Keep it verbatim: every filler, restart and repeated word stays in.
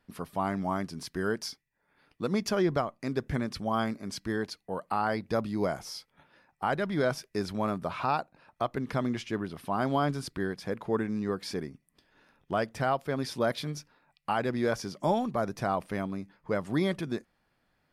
for fine wines and spirits? Let me tell you about Independence Wine and Spirits, or I W S. I W S is one of the hot, up-and-coming distributors of fine wines and spirits headquartered in New York City. Like Taub Family Selections, I W S is owned by the Taub family, who have re-entered the